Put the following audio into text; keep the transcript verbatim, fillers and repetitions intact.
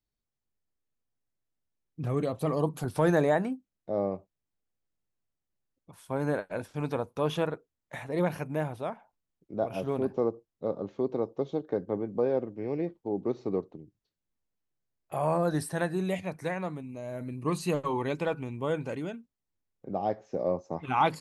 دوري ابطال اوروبا في الفاينل يعني. اه. فاينل ألفين وتلتاشر احنا تقريبا خدناها صح. لا، برشلونة. ألفين وتلاتة آه، ألفين وتلتاشر كانت ما بين بايرن ميونخ وبروسيا دورتموند. اه دي السنة دي اللي احنا طلعنا من من بروسيا، وريال طلعت من بايرن تقريبا. العكس، اه صح. العكس.